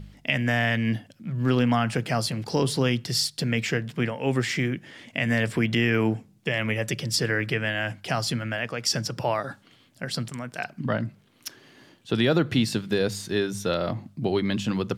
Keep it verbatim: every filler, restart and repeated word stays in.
and then really monitor calcium closely to to make sure we don't overshoot. And then if we do, then we'd have to consider giving a calcium mimetic like Sensipar or something like that. Right. So the other piece of this is uh, what we mentioned with the